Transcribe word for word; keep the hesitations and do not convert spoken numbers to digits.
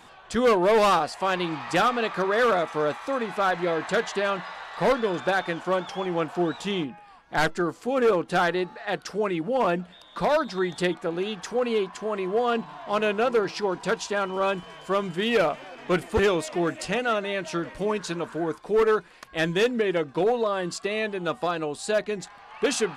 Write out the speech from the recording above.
Tua Rojas finding Dominic Herrera for a thirty-five yard touchdown. Cardinals back in front twenty-one fourteen. After Foothill tied it at twenty-one, Cards retake the lead twenty-eight twenty-one on another short touchdown run from Villa. But Foothill scored ten unanswered points in the fourth quarter and then made a goal line stand in the final seconds. Bishop